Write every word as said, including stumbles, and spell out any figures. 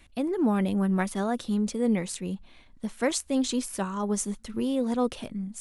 In the morning, when Marcella came to the nursery, the first thing she saw was the three little kittens.